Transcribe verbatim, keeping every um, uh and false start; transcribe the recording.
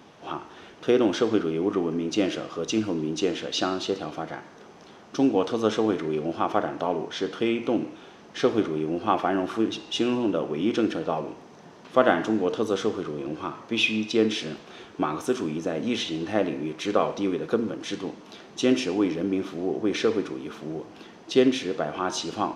化，推动社会主义物质文明建设和今后文明建设相协调发展。中国特色社会主义文化发展道路是推动社会主义文化繁荣复兴的唯一正确道路。发展中国特色社会主义文化，必须坚持马克思主义在意识形态领域指导地位的根本制度，坚持为人民服务、为社会主义服务，坚持百花齐放、